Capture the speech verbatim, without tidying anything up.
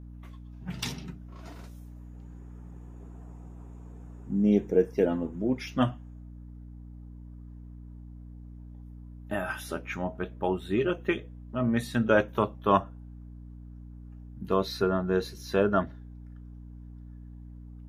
Nije pretjerano bučna. Evo, sad ćemo opet pauzirati. Mislim da je to to. Do sedamdeset sedam.